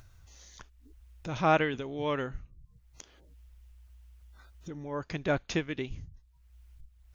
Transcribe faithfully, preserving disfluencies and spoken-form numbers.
The hotter the water, the more conductivity.